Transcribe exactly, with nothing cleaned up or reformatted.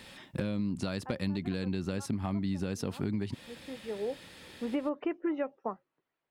ähm, sei es bei Ende Gelände, sei es im Hambi, sei es auf irgendwelchen... Monsieur Giraud, vous évoquez plusieurs points.